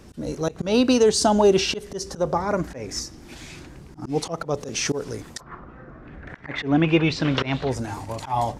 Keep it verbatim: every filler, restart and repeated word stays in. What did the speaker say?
Like maybe there's some way to shift this to the bottom face. Um, we'll talk about that shortly. Actually, let me give you some examples now of how